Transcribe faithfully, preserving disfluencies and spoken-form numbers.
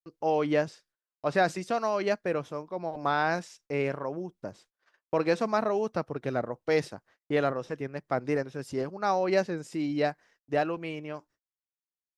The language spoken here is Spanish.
ollas. O sea, sí son ollas, pero son como más eh, robustas. ¿Por qué son más robustas? Porque el arroz pesa y el arroz se tiende a expandir. Entonces, si es una olla sencilla de aluminio,